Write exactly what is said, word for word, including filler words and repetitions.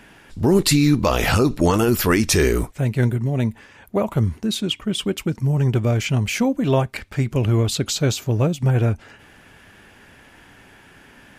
Brought to you by Hope one oh three point two. Thank you and good morning. Welcome. This is Chris Witts with Morning Devotion. I'm sure we like people who are successful. Those made a